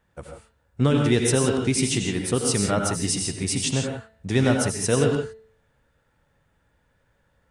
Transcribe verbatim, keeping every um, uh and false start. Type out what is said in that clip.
ноль целых тысяча девятьсот семнадцать десятитысячных, двенадцать целых